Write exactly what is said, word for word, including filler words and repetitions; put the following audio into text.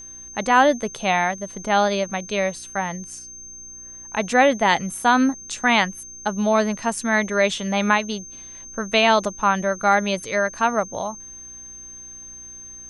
I doubted the care, the fidelity of my dearest friends. I dreaded that in some trance of more than customary duration they might be prevailed upon to regard me as irrecoverable.